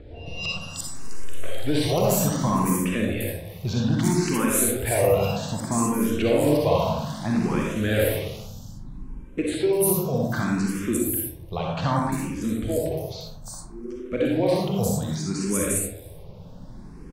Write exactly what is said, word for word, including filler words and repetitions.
This wonderful farm in Kenya is a little slice of paradise for farmers John Bob and wife Mary. It's filled with all kinds of food, like cowpeas and pawpaws. But it wasn't always this way.